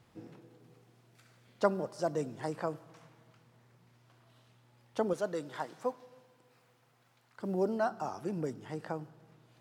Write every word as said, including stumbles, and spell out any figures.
trong một gia đình hay không? Trong một gia đình hạnh phúc, có muốn nó ở với mình hay không?